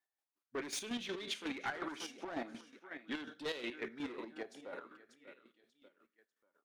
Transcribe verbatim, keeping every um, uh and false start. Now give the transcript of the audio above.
But as soon as you reach for the Irish Spring, your day immediately gets better.